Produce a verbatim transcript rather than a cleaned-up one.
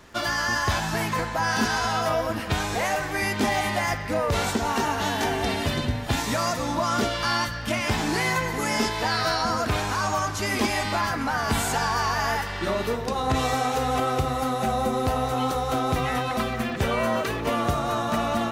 I think about every day that goes by. You're the one I can't live without. I want you here by my side. You're the one.